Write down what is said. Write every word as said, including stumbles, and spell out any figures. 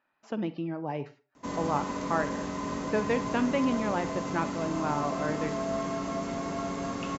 also making your life a lot harder. So if there's something in your life that's not going well, or there's